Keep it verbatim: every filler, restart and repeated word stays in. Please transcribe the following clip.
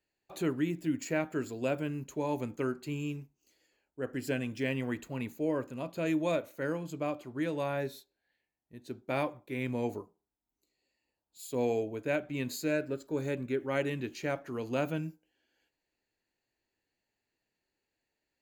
To read through chapters eleven, twelve, and thirteen, representing January twenty-fourth, and I'll tell you what, Pharaoh's about to realize it's about game over. So with that being said, let's go ahead and get right into chapter eleven.